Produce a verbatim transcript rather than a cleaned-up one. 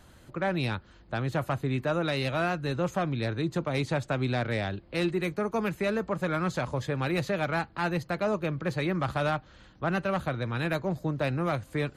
Ucrania. También se ha facilitado la llegada de dos familias de dicho país hasta Vila-real. El director comercial de Porcelanosa, José María Segarra, ha destacado que empresa y embajada van a trabajar de manera conjunta en nueva acción,